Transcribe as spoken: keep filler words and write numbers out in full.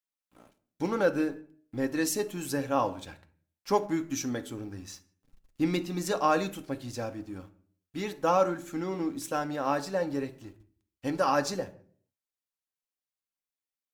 Bunun adı Medresetü Zehra olacak. Çok büyük düşünmek zorundayız. Himmetimizi âli tutmak icap ediyor. Bir Darül Fünûn-u İslamiye acilen gerekli. Hem de acilen.